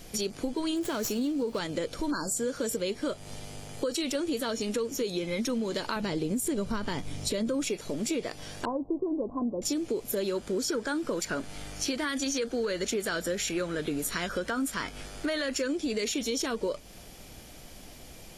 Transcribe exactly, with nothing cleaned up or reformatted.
及蒲公英造型英国馆的托马斯·赫斯维克。火炬整体造型中最引人注目的二百零四个花瓣全都是铜制的，而支撑着它们的茎部则由不锈钢构成。其他机械部位的制造则使用了铝材和钢材。为了整体的视觉效果，